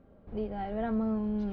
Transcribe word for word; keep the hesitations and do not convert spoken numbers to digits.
ดีใจด้วยนะมึง